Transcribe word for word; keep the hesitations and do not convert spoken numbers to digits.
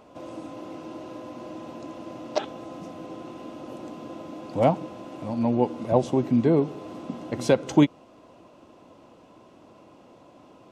Well, I don't know what else we can do except tweak.